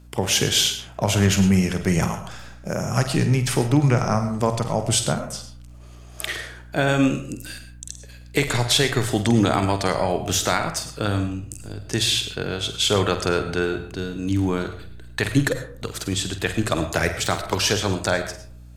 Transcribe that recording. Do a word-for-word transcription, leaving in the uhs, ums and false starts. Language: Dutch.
proces als resumeren bij jou? Uh, had je niet voldoende aan wat er al bestaat? Um, ik had zeker voldoende aan wat er al bestaat. Um, het is uh, zo dat de, de, de nieuwe techniek, of tenminste de techniek al een tijd bestaat, het proces al een tijd